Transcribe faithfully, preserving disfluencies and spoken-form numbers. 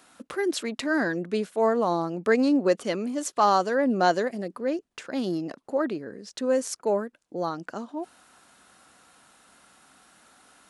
The prince returned before long, bringing with him his father and mother and a great train of courtiers to escort Ilonka home.